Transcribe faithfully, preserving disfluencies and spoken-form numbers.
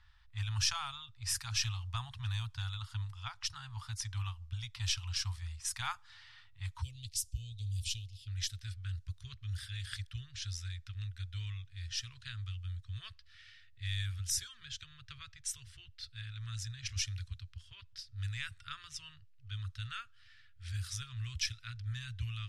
למשל, עסקה של ארבע מאות מניות תעלה לכם רק שניים וחצי דולר בלי קשר לשווי העסקה. קולמקס פרו גם מאפשרת לכם להשתתף בהנפקות במחירי חיתום, שזה יתרון גדול שלא קיים בהרבה מקומות. ולסיום, יש גם מטבת הצטרפות למאזיני שלושים דקות או פחות, מניית אמזון במתנה, והחזר עמלות של עד מאה דולר